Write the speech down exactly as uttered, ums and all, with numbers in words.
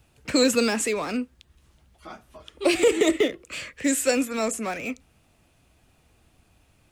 Who is the messy one? God, fuck. Who sends the most money?